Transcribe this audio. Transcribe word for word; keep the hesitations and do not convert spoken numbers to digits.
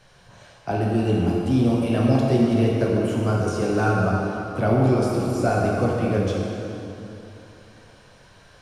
Alle due del mattino e la morte in diretta consumatasi all'alba tra urla strozzate e corpi cagiti.